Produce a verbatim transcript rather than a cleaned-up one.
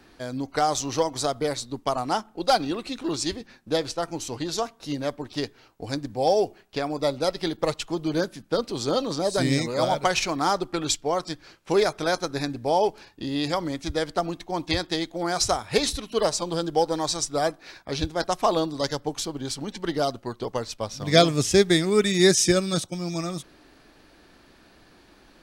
é, no caso, os Jogos Abertos do Paraná, o Danilo, que inclusive deve estar com um sorriso aqui, né? Porque o handebol, que é a modalidade que ele praticou durante tantos anos, né, Danilo? Sim, claro. É um apaixonado pelo esporte, foi atleta de handebol e realmente deve estar muito contente aí com essa reestruturação do handebol da nossa cidade. A gente vai estar falando daqui a pouco sobre isso. Muito obrigado por tua participação. Obrigado a você, Benhur, e esse ano nós comemoramos